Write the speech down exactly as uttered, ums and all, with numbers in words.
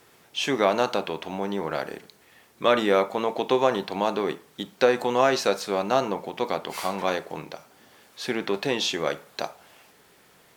主があなたと共におられる。マリアはこの言葉に戸惑い、一体この挨拶は何のことかと考え込んだ。すると天使は言った。